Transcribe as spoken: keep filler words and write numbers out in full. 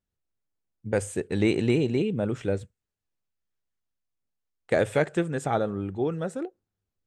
بس ليه ليه ليه ملوش لازمه؟ كافكتفنس على الجون مثلا.